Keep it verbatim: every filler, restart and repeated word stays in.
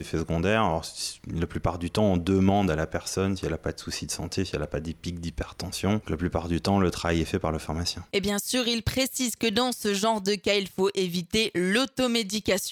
Effet secondaire, alors, la plupart du temps, on demande à la personne si elle n'a pas de soucis de santé, si elle n'a pas des pics d'hypertension. La plupart du temps, le travail est fait par le pharmacien. Et bien sûr, il précise que dans ce genre de cas, il faut éviter l'automédication.